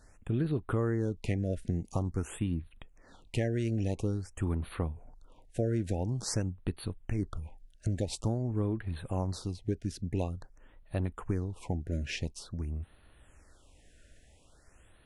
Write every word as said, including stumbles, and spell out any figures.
The little courier came often unperceived, carrying letters to and fro, for Yvonne sent bits of paper, and Gaston wrote his answers with his blood and a quill from Blanchette's wing.